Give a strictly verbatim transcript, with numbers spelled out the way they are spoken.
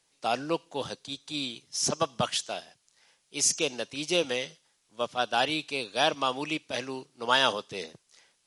ताल्लुक़ को हकीकी सबब बख्शता है। इसके नतीजे में वफादारी के गैर मामूली पहलू नुमायां होते हैं।